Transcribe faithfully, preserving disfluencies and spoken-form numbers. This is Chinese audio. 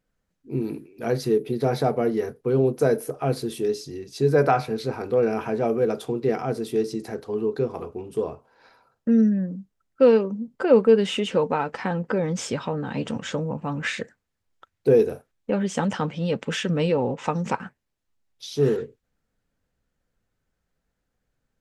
嗯，而且平常下班也不用再次二次学习。其实，在大城市，很多人还是要为了充电二次学习才投入更好的工作。嗯，各各有各的需求吧，看个人喜好哪一种生活方式。对的，要是想躺平，也不是没有方法。是